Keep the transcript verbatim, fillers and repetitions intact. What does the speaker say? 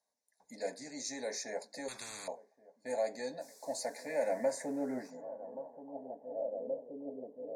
Il a dirigé la chaire Theodor Verhaegen consacrée à la maçonnologie.